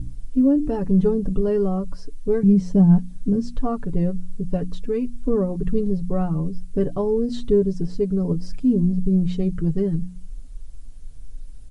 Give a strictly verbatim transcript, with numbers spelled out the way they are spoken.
He went back and joined the Blaylocks, where he sat, less talkative, with that straight furrow between his brows that always stood as a signal of schemes being shaped within.